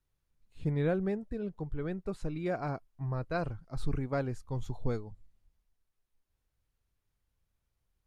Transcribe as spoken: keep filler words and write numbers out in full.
Generalmente en el complemento salía a "matar" a sus rivales con su juego.